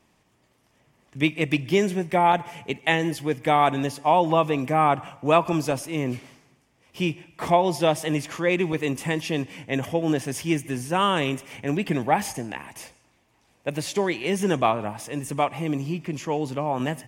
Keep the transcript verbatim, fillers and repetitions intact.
It begins with God, it ends with God, and this all-loving God welcomes us in. He calls us, and he's created with intention and wholeness as he is designed, and we can rest in that. That the story isn't about us, and it's about him, and he controls it all. And that's